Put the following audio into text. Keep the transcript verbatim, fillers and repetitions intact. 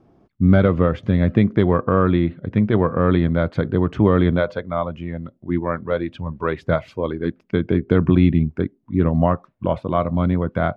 metaverse thing. I think they were early. I think they were early in that. Te- they were too early in that technology, and we weren't ready to embrace that fully. They, they, they they're bleeding. They, you know, Mark lost a lot of money with that.